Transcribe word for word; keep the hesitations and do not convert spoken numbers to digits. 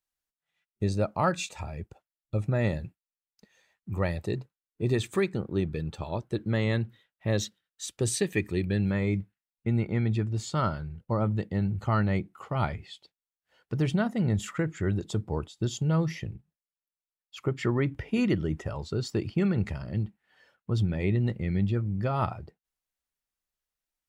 is the archetype of man. Granted, it has frequently been taught that man has specifically been made in the image of the Son or of the incarnate Christ. But there's nothing in Scripture that supports this notion. Scripture repeatedly tells us that humankind was made in the image of God.